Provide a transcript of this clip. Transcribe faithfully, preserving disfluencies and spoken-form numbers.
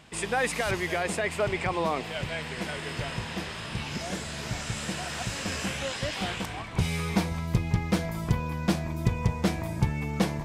It's a nice car of you guys. Thanks for letting me come along. Yeah, thank you. Have a good time.